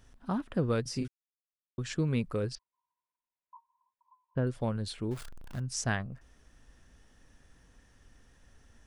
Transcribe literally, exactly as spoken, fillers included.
Afterwards, he found shoemakers himself on his roof and sang.